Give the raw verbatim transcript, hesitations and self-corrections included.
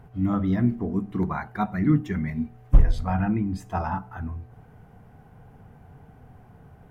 No havien pogut trobar cap allotjament i es varen instal·lar en un.